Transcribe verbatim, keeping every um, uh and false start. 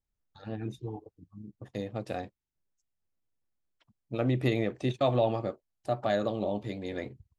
อ่าน้ำโชว์โอเคเข้าใจแล้วมีเพลงแบบที่ชอบร้องมาแบบถ้าไปแล้วต้องร้องเพลงนี้อะไรอย่างเงี้ย